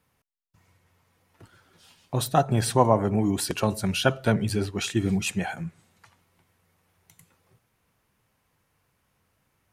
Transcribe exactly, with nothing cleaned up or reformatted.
"Ostatnie słowa wymówił syczącym szeptem i ze złośliwym uśmiechem."